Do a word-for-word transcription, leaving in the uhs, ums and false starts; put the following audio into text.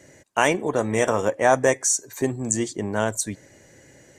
Ein oder mehrere Airbags finden sich in nahezu